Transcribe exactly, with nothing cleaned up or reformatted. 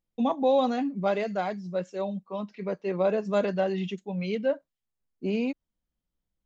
Uma boa, né? Variedades. Vai ser um canto que vai ter várias variedades de comida.